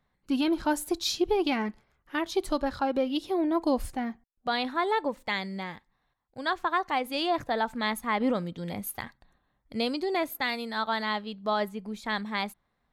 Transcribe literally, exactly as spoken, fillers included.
دیگه میخواستی چی بگن؟ هرچی تو بخوای بگی که اونا گفتن. با این حال نگفتن نه. اونا فقط قضیه اختلاف مذهبی رو میدونستن. نمیدونستن این آقا نوید بازی گوشم هست